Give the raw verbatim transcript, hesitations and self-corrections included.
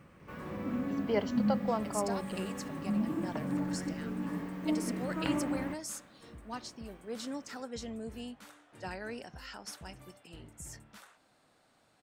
Сбер, что такое онкология? And to support AIDS awareness, watch the original television movie Diary of a Housewife with AIDS.